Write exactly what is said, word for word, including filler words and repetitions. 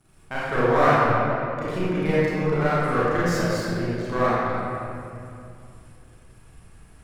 After a while, the king began to look about for a princess to be his bride.